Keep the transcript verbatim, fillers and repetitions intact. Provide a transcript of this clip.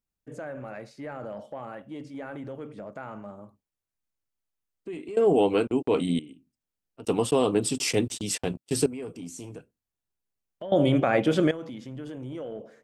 在马来西亚的话，业绩压力都会比较大吗？对，因为我们如果以呃怎么说呢，我们是全提成，就是没有底薪的。哦，明白，就是没有底薪，就是你有